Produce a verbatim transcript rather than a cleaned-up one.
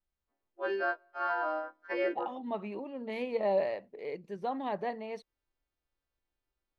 ولا آه خيال لا، برضه؟ هم بيقولوا ان هي انتظامها ده ان هي